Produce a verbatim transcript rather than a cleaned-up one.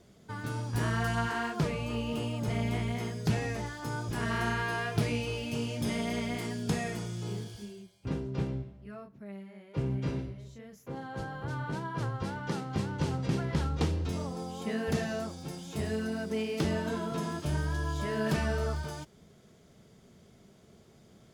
I remember, I remember you keep your precious love. Well, shoulda, shoulda, shoulda.